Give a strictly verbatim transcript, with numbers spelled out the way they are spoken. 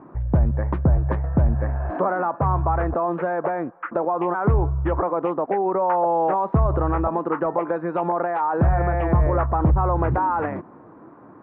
Vente, vente, vente. Tú eres la pámpara, entonces ven. Te guardo una luz, yo creo que tú te oscuro. Nosotros no andamos truchos porque si somos reales. Me sumo a culas pa' no usar los metales.